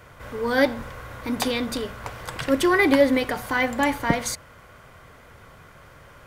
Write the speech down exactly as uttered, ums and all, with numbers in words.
wood, and T N T. So what you want to do is make a five by five